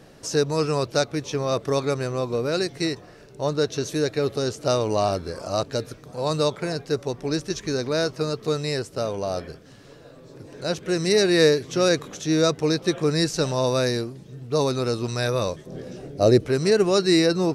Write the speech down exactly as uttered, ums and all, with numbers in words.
Se možemo takmičimo, a program je mnogo veliki, onda će svi da kažu to je stav vlade. A kad onda okrenete populistički da gledate, onda to nije stav vlade. Naš premijer je čovjek čiju ja politiku nisam ovaj, dovoljno razumevao, ali premijer vodi jednu